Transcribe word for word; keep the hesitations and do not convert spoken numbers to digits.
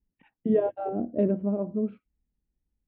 Ja, ey, das macht auch so